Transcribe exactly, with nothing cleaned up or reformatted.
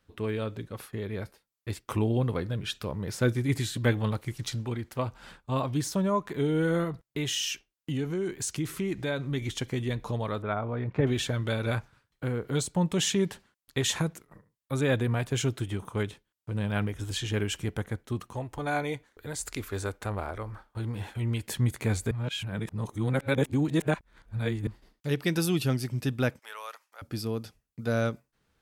tolja addig a férjet. Egy klón, vagy nem is tudom mi. Szóval itt, itt is meg vannak egy kicsit borítva a viszonyok, ö, és jövő, skifi, de mégiscsak egy ilyen kamaradráva, ilyen kevés emberre ö, összpontosít, és hát az Erdély Mátyásról tudjuk, hogy, hogy nagyon emlékezetes és erős képeket tud komponálni. Én ezt kifejezetten várom, hogy, mi, hogy mit, mit kezdenek. Egyébként ez úgy hangzik, mint egy Black Mirror epizód, de